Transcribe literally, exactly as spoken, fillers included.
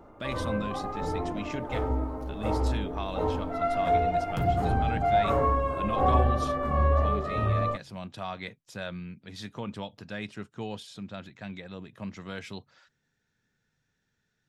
Based on those statistics, we should get at least two Haaland shots on target in this match. It doesn't matter if they are not goals, as long as he uh, gets them on target. Um, this is according to Opta data, of course. Sometimes it can get a little bit controversial.